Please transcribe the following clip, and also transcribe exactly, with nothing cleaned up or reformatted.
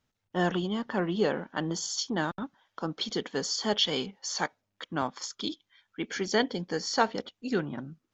Early in her career, Anissina competed with Sergei Sakhnovsky, representing the Soviet Union.